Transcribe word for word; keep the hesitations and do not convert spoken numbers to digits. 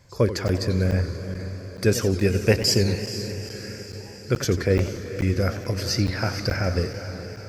Quite tight in there. Does hold the other bits in. Looks okay, but you'd have, obviously have to have it